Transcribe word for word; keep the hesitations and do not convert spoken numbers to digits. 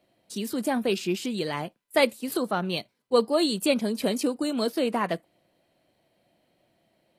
提速降费实施以来，在提速方面，我国已建成全球规模最大的